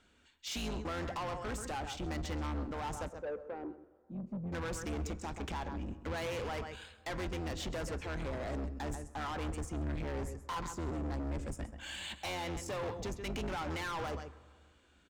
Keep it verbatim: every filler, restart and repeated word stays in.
She learned all of her stuff, she mentioned on the last episode, from YouTube University and TikTok Academy, right? Like, everything that she does with her hair, and as our audience has seen, her hair is absolutely magnificent. And so just thinking about now, like,